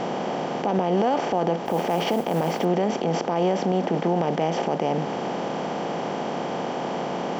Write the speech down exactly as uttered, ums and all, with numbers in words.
But my love for the profession and my students inspires me to do my best for them.